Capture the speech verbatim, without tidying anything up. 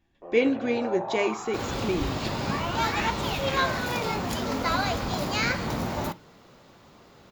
Bin green with J six please.